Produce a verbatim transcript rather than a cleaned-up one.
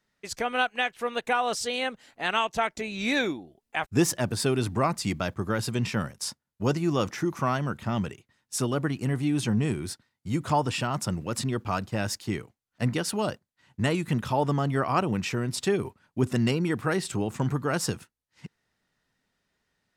He's coming up next from the Coliseum, and I'll talk to you after. This episode is brought to you by Progressive Insurance. Whether you love true crime or comedy, celebrity interviews or news, you call the shots on what's in your podcast queue. And guess what? Now you can call them on your auto insurance too with the Name Your Price tool from Progressive.